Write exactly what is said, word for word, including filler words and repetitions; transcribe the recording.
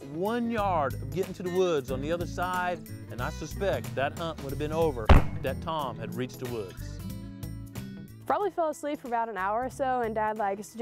one yard of getting to the woods on the other side, and I suspect that hunt would have been over if that Tom had reached the woods. Probably fell asleep for about an hour or so, and Dad like